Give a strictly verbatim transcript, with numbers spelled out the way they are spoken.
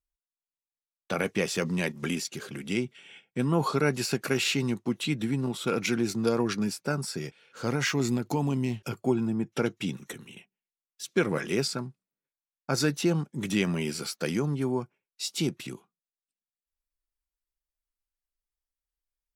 Торопясь обнять близких людей, Энох ради сокращения пути двинулся от железнодорожной станции хорошо знакомыми окольными тропинками. Сперва лесом, а затем, где мы и застаем его, степью.